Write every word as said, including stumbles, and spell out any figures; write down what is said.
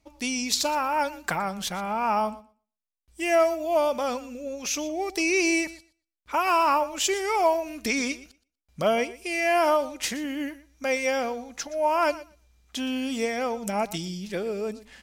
的山岗上，有我们无数的好兄弟，没有吃，没有穿，只有那敌人